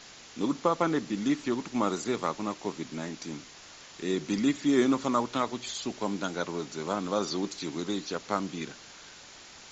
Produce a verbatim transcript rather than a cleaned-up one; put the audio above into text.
nokuti papa ne belief yokuti kuma reserve hakuna covid nineteen. E, belief iyo inofanira kutanga kuchisukwa mundangariro dzevanhu vazive kuti chirwere chapambira.